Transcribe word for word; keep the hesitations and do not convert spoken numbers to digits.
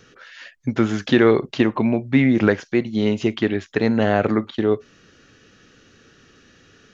Entonces quiero, quiero como vivir la experiencia, quiero estrenarlo, quiero